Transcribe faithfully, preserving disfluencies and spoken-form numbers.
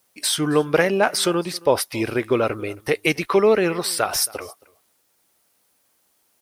Sull'ombrella sono disposti irregolarmente e di colore rossastro.